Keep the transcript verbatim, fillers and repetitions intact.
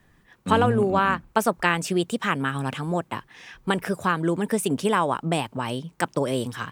เพราะเรารู้ว่าประสบการณ์ชีวิตที่ผ่านมาของเราทั้งหมดอ่ะมันคือความรู้มันคือสิ่งที่เราอ่ะแบกไว้กับตัวเองค่ะ